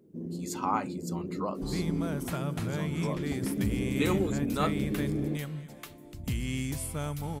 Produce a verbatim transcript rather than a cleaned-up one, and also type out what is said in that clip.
he's high, he's on drugs. He's on drugs. There was nothing